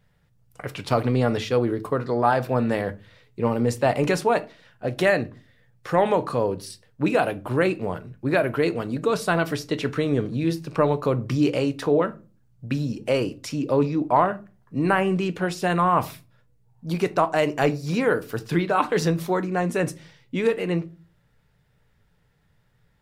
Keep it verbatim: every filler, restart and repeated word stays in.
After talking to me on the show, we recorded a live one there. You don't want to miss that. And guess what? Again, promo codes. We got a great one. We got a great one. You go sign up for Stitcher Premium. Use the promo code B A Tour, B A T O U R, ninety percent off. You get the, a, a year for three dollars and forty-nine cents. You get an